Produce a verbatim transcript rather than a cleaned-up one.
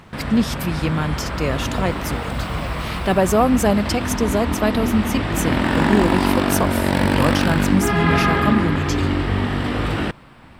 Nicht wie jemand, der Streit sucht. Dabei sorgen seine Texte seit zweitausendsiebzehn gehörig für Zoff in Deutschlands muslimischer Community.